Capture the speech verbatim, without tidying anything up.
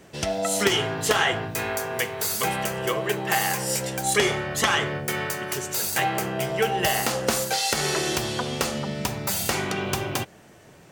Sleep tight, make the most of your repast. Sleep tight, because tonight will be your last.